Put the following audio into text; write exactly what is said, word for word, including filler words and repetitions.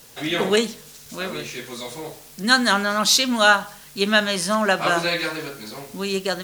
Guyon. Oui, oui, ah, oui. oui. Chez vos enfants? Non, non, non, non, chez moi. Il y a ma maison là-bas. Ah, vous avez gardé votre maison? Oui, j'ai gardé